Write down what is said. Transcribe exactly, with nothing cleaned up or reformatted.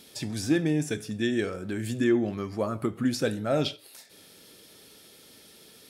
Si vous aimez cette idée de vidéo où on me voit un peu plus à l'image,